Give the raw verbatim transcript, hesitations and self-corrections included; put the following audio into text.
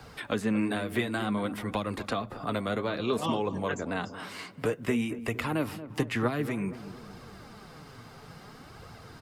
I was in uh, Vietnam. I went from bottom to top on a motorbike, a little smaller oh, than what I got now. But the, the kind of, the driving